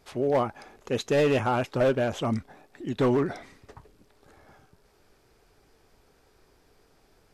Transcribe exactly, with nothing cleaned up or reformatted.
fruer, der stadig har Støjberg som idol.